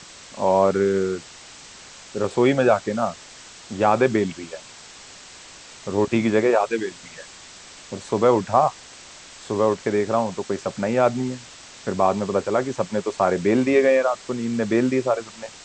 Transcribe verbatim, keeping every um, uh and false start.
और रसोई में जाके ना यादें बेल रही है। रोटी की जगह यादें बेल रही है। और सुबह उठा, सुबह उठ के देख रहा हूँ तो कोई सपना ही याद नहीं है। फिर बाद में पता चला कि सपने तो सारे बेल दिए गए हैं, रात को नींद ने बेल दिए सारे सपने।